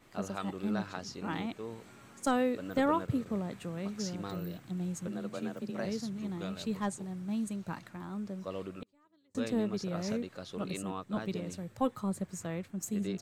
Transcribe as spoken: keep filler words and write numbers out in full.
because of her Alhamdulillah energy, hasilnya right? itu So there are benar-benar people like Joy who are maksimal doing ya, amazing benar-benar YouTube videos, fresh and you juga know lah she has an menurutku. amazing background. And Kalau dulu if you haven't gue listened to ini her mas rasa video, di kasur not, listen, Inoak not aja video, nih. sorry, podcast episode from Jadi season